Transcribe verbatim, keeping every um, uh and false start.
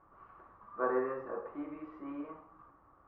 but it is a P V C